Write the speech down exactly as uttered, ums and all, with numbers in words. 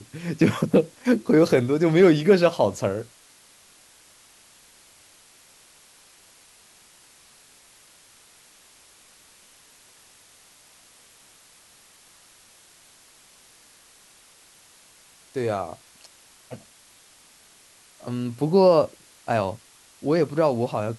就会有很多就没有一个是好词儿。对呀，嗯，不过，哎呦，我也不知道，我好像